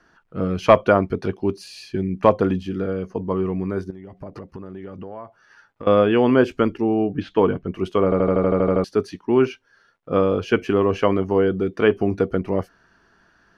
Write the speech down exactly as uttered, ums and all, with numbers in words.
șapte ani petrecuți în toate ligile fotbalului românesc, din Liga patru până în Liga doi. E un meci pentru istoria, pentru istoria Universității Cluj. Șepcile roșii au nevoie de trei puncte pentru a